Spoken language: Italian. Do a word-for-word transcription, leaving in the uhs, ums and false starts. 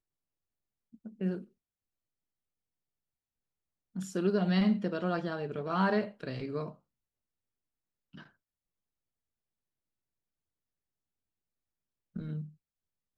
Eh, Assolutamente, parola chiave provare, prego. Mm.